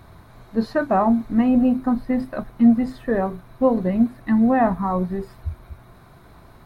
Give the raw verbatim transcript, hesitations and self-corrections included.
The suburb mainly consists of industrial buildings and warehouses.